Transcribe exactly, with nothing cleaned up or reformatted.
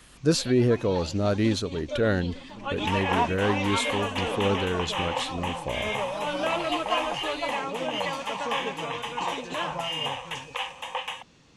This vehicle is not easily turned, but may be very useful before there is much snowfall.